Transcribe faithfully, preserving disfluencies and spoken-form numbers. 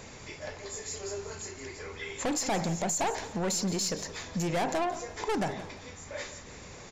Volkswagen Passat восемьдесят девятого года.